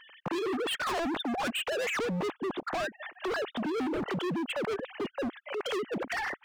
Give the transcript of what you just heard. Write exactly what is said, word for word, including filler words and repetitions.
English columns marched at a short distance apart so as to be able to give each other assistance in case of attack.